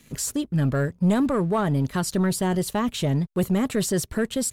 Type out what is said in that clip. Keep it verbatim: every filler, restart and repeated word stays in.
Sleep Number, number one in customer satisfaction with mattresses purchased